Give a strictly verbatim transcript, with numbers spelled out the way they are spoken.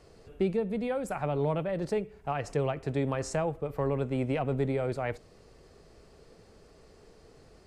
Bigger videos that have a lot of editing, I still like to do myself, but for a lot of the, the other videos I have